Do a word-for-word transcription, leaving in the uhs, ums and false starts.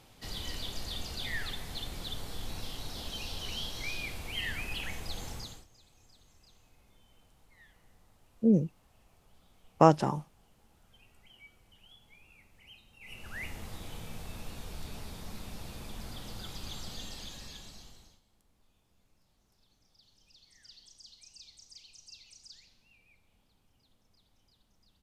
응, 맞아.